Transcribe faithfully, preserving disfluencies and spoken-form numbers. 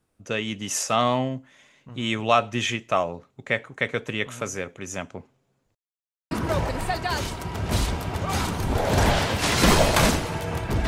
da edição e o lado digital. O que é que, o que é que eu teria que fazer, por exemplo?